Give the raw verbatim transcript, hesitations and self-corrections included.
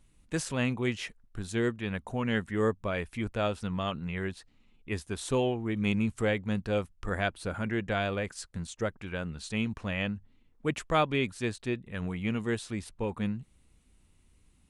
This language, preserved in a corner of Europe by a few thousand mountaineers, is the sole remaining fragment of perhaps a hundred dialects constructed on the same plan, which probably existed and were universally spoken